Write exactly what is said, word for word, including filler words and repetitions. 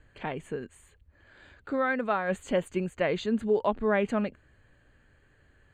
cases. Coronavirus testing stations will operate on